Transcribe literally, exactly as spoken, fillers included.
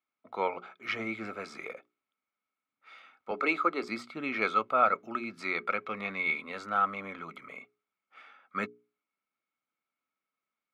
Úkol, že ich zväzie. Po príchode zistili, že zo pár ulic je preplnených neznámymi ľuďmi.